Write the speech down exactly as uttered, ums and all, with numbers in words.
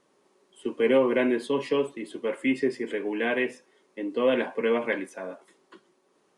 Superó grandes hoyos y superficies irregulares en todas las pruebas realizadas.